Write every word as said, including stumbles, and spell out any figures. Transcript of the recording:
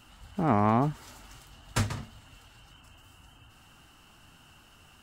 Aww.